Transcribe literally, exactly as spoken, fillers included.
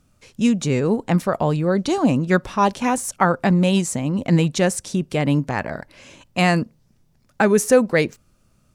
You do, and for all you are doing. Your podcasts are amazing, and they just keep getting better. And I was so grateful